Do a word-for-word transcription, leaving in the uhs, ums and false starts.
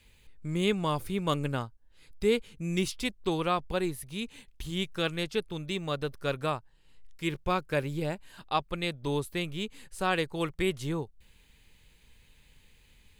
में माफी मंग्गनां ते निश्चत तौरा पर इसगी ठीक करने च तुं'दी मदद करगा। कृपा करियै अपने दोस्तें गी साढ़े कोल भेजेओ।